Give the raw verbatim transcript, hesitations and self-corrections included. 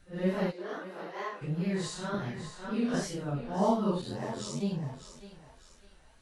But if I do not come back in years' time, you must give up all hopes of ever seeing them.